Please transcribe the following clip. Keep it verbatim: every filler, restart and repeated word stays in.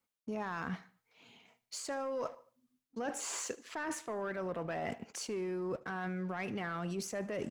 Yeah. So let's fast forward a little bit to um, right now. You said that